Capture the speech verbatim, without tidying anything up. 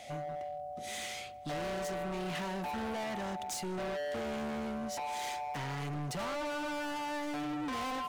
Years of me have led up to this, and I never